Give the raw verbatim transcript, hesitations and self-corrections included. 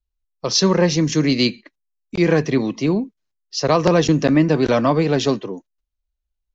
El seu règim jurídic i retributiu serà el de l'Ajuntament de Vilanova i la Geltrú.